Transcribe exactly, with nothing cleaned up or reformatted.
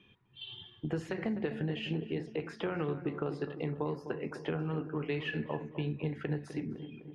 The second definition is external because it involves the external relation of being infinitesimal.